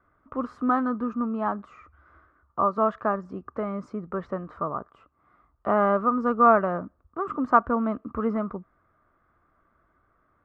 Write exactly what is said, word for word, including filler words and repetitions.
por semana dos nomeados aos Oscars e que têm sido bastante falados. Uh, vamos agora, vamos começar pelo menos, por exemplo,